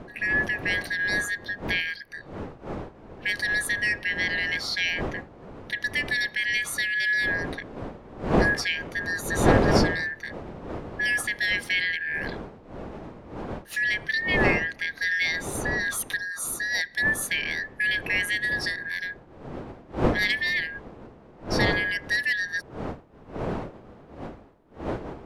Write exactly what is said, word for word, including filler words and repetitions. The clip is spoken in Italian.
Pronto qualche mese più tardi, qualche mese dopo averlo lasciato, capitò che ne parlassi con le mie amiche. Non certo, disse semplicemente: non sapevo fare l'amore. Fu la prima volta che lessi, scrissi e pensai una cosa del genere. Ma è vero, c'era un motivo